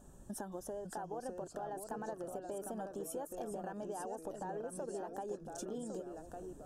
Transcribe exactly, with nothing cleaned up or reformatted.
En San José del Cabo reportó a las cámaras de C P S Noticias el derrame de agua potable sobre la calle Pichilingue.